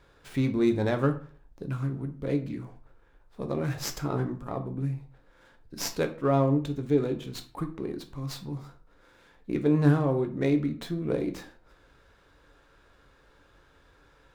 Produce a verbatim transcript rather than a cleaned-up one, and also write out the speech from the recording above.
feebly than ever, then I would beg you, for the last time probably, to step round to the village as quickly as possible. Even now it may be too late.